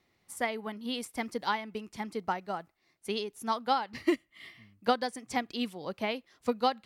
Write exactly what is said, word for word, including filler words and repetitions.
say when he is tempted, I am being tempted by God. See, it's not God. God doesn't tempt evil, okay? For God